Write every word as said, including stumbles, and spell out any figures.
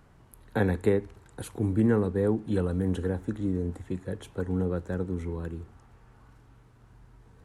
En aquest, es combina la veu i elements gràfics identificats per un avatar d'usuari.